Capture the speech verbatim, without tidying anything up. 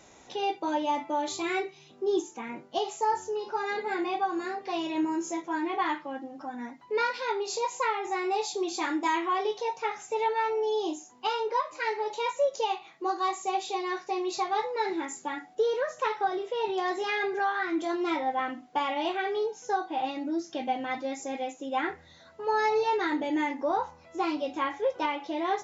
که باید باشند نیستند. احساس میکنم همه با من غیر منصفانه برخورد میکنند. من همیشه سرزنش میشم در حالی که تقصیر من نیست. انگار تنها کسی که مقصر شناخته میشود من هستم. دیروز تکالیف ریاضیم را انجام ندادم. برای همین صبح امروز که به مدرسه رسیدم معلمم به من گفت زنگ تفریح در کلاس